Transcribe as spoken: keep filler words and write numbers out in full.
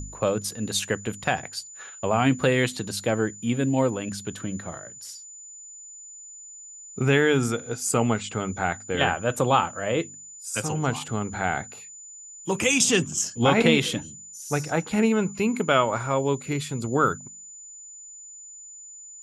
quotes, and descriptive text, allowing players to discover even more links between cards. There is so much to unpack there. Yeah, that's a lot, right? That's so much lot. to unpack. Locations. Locations. I, like, I can't even think about how locations work.